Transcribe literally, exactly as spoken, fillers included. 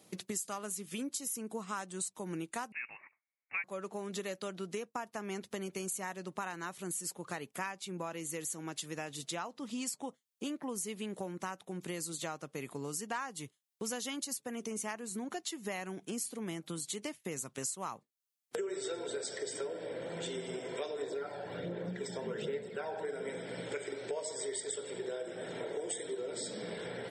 oito pistolas e vinte e cinco rádios comunicados. De acordo com o diretor do Departamento Penitenciário do Paraná, Francisco Caricati, embora exerçam uma atividade de alto risco, inclusive em contato com presos de alta periculosidade, os agentes penitenciários nunca tiveram instrumentos de defesa pessoal. Priorizamos essa questão de valorizar a questão do agente, dar o treinamento para que ele possa exercer sua atividade com segurança.